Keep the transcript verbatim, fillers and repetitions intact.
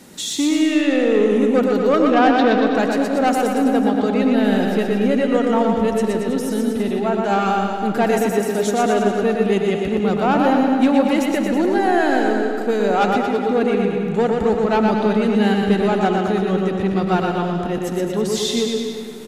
Și Igor Dodon le-a cerut acestora să vândă motorină fermierilor la un preț redus în perioada în care se desfășoară lucrările de primăvară. E o veste bună că agricultorii vor procura motorină în perioada lucrărilor de primăvară la un preț redus și